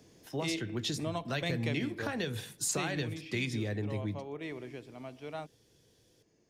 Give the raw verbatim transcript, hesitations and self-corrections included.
Flustered, which is like a new kind of side of Daisy I didn't think we'd... favorevole, cioè se la maggioranza